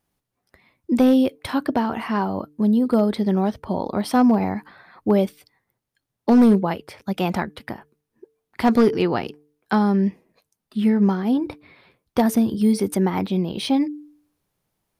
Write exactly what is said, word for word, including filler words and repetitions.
They talk about how when you go to the North Pole or somewhere with only white, like Antarctica, completely white, um, your mind doesn't use its imagination